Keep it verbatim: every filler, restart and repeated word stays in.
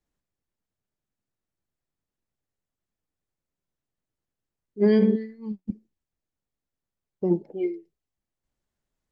Mm, te entiendo.